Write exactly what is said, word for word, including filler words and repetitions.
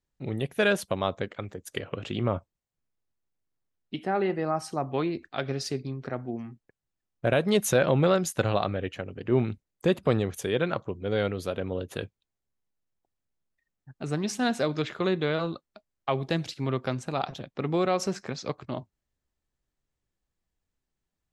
u některé z památek antického Říma. Itálie vyhlásila boj agresivním krabům. Radnice omylem strhla Američanovi dům. Teď po něm chce jeden a půl milionu za demolici. Zaměstnanec autoškoly dojel autem přímo do kanceláře. Proboural se skrz okno.